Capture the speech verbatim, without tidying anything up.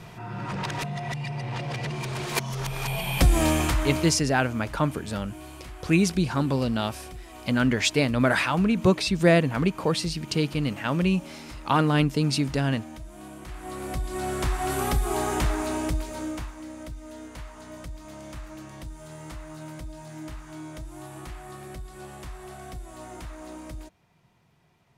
If this is out of my comfort zone, please be humble enough and understand, no matter how many books you've read and how many courses you've taken and how many online things you've done. And